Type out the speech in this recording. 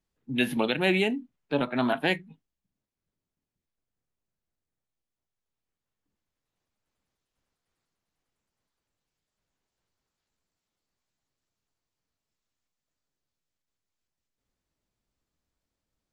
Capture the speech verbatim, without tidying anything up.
desenvolverme bien, pero que no me afecte.